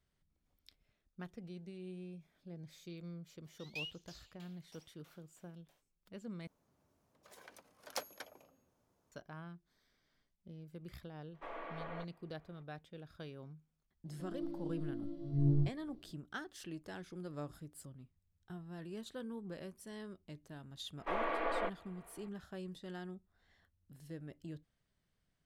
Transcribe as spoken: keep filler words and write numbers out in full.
מה תגידי לנשים ששומעות אותך כאן, נשות שופרסל? איזה מצאה ובכלל, מנקודת המבט שלך היום? דברים קורים לנו. אין לנו כמעט שליטה על שום דבר חיצוני. אבל יש לנו בעצם את המשמעות שאנחנו מוצאים לחיים שלנו, ויותר